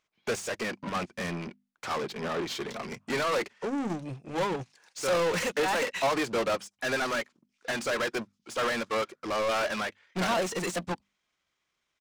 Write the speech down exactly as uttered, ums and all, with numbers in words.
the second month in college and you're already shitting on me. You know, like... Ooh, whoa. So, so it's like all these build-ups, and then I'm like... And so I write the, start writing the book, blah, blah, blah, and like... No, it's, it's a book.